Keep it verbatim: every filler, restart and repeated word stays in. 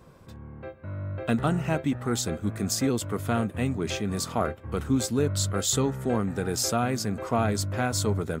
An unhappy person who conceals profound anguish in his heart but whose lips are so formed that his sighs and cries pass over them